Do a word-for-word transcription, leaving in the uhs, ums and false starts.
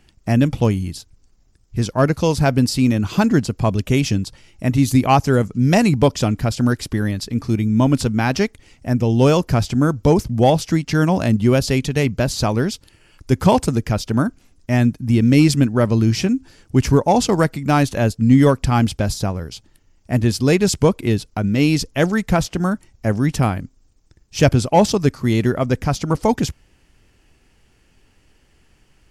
and employees. His articles have been seen in hundreds of publications, and he's the author of many books on customer experience, including Moments of Magic and The Loyal Customer, both Wall Street Journal and U S A Today bestsellers, The Cult of the Customer, and The Amazement Revolution, which were also recognized as New York Times bestsellers. And his latest book is Amaze Every Customer, Every Time. Shep is also the creator of the Customer Focus.